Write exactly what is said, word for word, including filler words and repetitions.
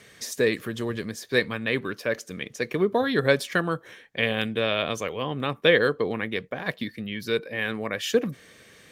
State for Georgia, Mississippi State, my neighbor texted me. It's like, can we borrow your hedge trimmer? And uh, I was like, well, I'm not there, but when I get back, you can use it. And what I should have